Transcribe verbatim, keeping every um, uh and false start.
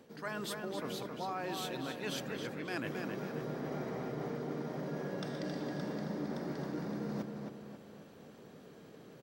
Transport of supplies in the history of humanity.